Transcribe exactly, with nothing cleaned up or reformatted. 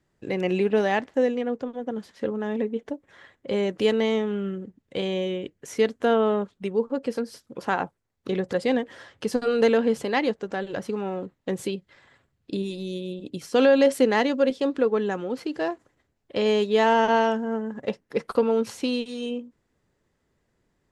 en el libro de arte del Nier Automata, no sé si alguna vez lo he visto, eh, tienen eh, ciertos dibujos que son, s- o sea, ilustraciones, que son de los escenarios total, así como en sí. Y, y solo el escenario, por ejemplo, con la música, eh, ya es, es como un sí.